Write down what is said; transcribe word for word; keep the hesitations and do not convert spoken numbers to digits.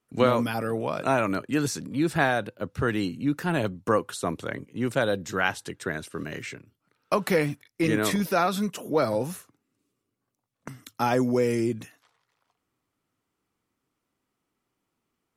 well, no matter what. I don't know. You listen, you've had a pretty, you kind of broke something. You've had a drastic transformation. Okay. In you know? two thousand twelve, I weighed